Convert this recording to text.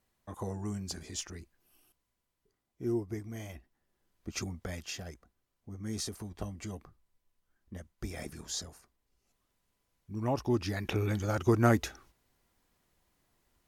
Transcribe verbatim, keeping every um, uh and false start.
I call ruins of history. You're a big man, but you're in bad shape. With me it's a full-time job. Now behave yourself. Do not go gentle into that good night.